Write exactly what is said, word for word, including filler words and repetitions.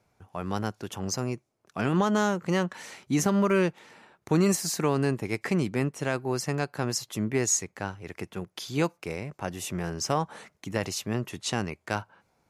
얼마나 또 정성이, 얼마나 그냥 이 선물을 본인 스스로는 되게 큰 이벤트라고 생각하면서 준비했을까, 이렇게 좀 귀엽게 봐주시면서 기다리시면 좋지 않을까